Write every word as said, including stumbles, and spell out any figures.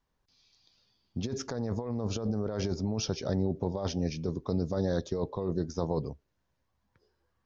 Dziecka nie wolno w żadnym razie zmuszać ani upoważniać do wykonywania jakiegokolwiek zawodu.